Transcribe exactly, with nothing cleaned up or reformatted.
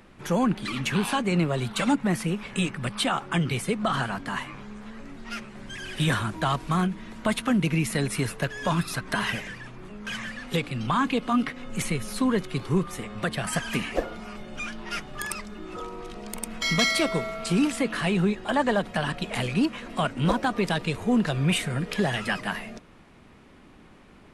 Drone की झुलसा देने वाली चमक में से एक बच्चा अंडे से बाहर आता है। यहाँ तापमान पचपन डिग्री सेल्सियस तक पहुँच सकता है, लेकिन माँ के पंख इसे सूरज की धूप से बचा सकते हैं। बच्चे को झील से खाई हुई अलग अलग तरह की एल्गी और माता पिता के खून का मिश्रण खिलाया जाता है।